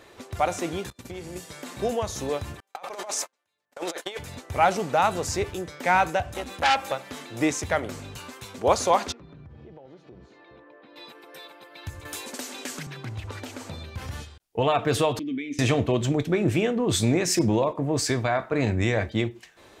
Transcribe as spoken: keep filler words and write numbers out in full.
para seguir firme rumo à sua aprovação. Estamos aqui para ajudar você em cada etapa desse caminho. Boa sorte e bons estudos! Olá pessoal, tudo bem? Sejam todos muito bem-vindos. Nesse bloco você vai aprender aqui